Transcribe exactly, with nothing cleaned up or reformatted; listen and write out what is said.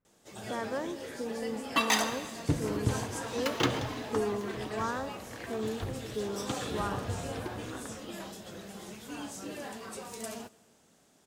seven three five three eight two one three two one.